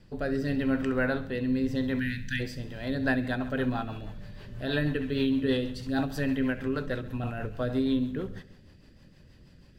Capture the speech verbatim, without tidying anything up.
పది సెంటీమీటర్ల వెడల్పు, ఎనిమిది సెంటీమీటర్ ఐదు సెంటీమీటర్ అయినా దాని ఘనపరిమాణము L into B into H ఘన సెంటీమీటర్లో తెలపమన్నాడు. పది ఇంటూ